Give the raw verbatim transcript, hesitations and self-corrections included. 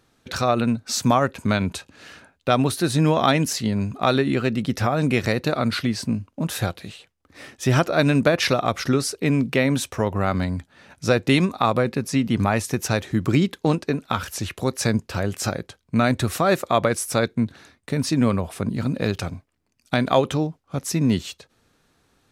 neutralen Smartment. Da musste sie nur einziehen, alle ihre digitalen Geräte anschließen und fertig. Sie hat einen Bachelorabschluss in Games Programming. Seitdem arbeitet sie die meiste Zeit hybrid und in achtzig Prozent Teilzeit. nine to five Arbeitszeiten kennt sie nur noch von ihren Eltern. Ein Auto hat sie nicht.